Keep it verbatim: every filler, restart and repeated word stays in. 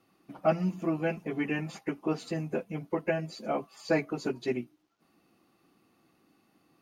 Unproven evidence to question the importance of psychosurgery.